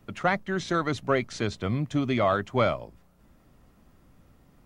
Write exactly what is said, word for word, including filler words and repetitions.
the tractor service brake system to the R twelve.